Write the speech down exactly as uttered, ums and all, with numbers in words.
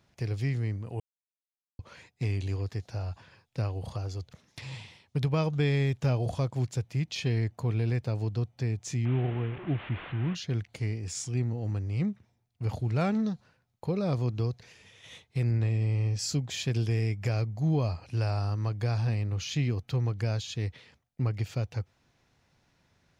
תל אביבים, או לראות את התערוכה הזאת. מדובר בתערוכה קבוצתית שכוללת עבודות ציור ופיסול של כ-עשרים אומנים, וכולן, כל העבודות, הן סוג של געגוע למגע האנושי, אותו מגע שמגפת